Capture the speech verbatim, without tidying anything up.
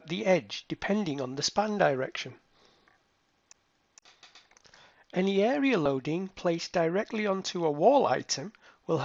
the edge depending on the span direction. Any area loading placed directly onto a wall item will